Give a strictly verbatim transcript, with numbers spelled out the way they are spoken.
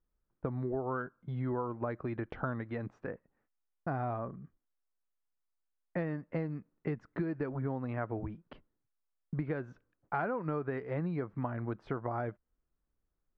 the more you are likely to turn against it. Um, and and it's good that we only have a week, because I don't know that any of mine would survive